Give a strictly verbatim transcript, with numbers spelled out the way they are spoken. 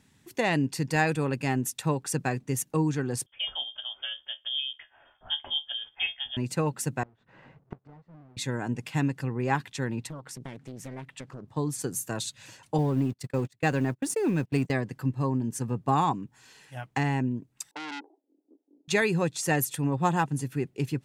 Then, to Dowdall against talks about this odourless. And he talks about the detonator and the chemical reactor, and he talks about these electrical pulses that all need to go together. Now, presumably, they're the components of a bomb. Yep. Um, Gerry Hutch says to him, well, what happens if we if you